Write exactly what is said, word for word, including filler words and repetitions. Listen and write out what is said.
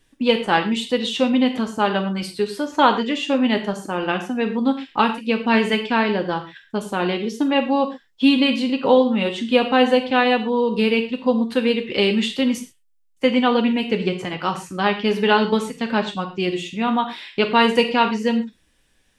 Yeter. Müşteri şömine tasarlamanı istiyorsa sadece şömine tasarlarsın ve bunu artık yapay zeka ile de tasarlayabilirsin ve bu hilecilik olmuyor. Çünkü yapay zekaya bu gerekli komutu verip e, müşterinin istediğini alabilmek de bir yetenek aslında. Herkes biraz basite kaçmak diye düşünüyor ama yapay zeka bizim